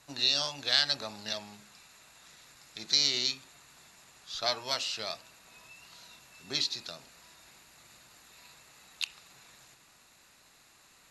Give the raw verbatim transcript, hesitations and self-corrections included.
ज्ञेयं ज्ञानगम्यम इति सर्वस्य विस्तृतम्।